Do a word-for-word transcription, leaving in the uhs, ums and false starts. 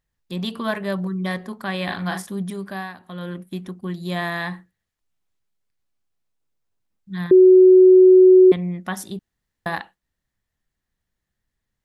Jadi keluarga Bunda tuh kayak nggak setuju Kak kalau Lutfi itu kuliah. Nah, dan pas itu Kak,